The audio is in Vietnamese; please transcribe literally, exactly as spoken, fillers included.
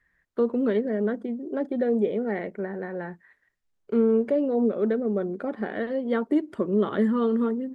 Tôi cũng nghĩ là nó chỉ nó chỉ đơn giản là là là là ừm, cái ngôn ngữ để mà mình có thể giao tiếp thuận lợi hơn thôi, chứ